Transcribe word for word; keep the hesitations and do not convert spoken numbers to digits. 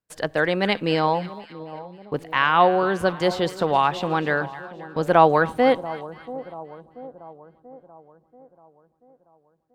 a thirty minute meal with hours of dishes to wash and wonder, was it all worth it?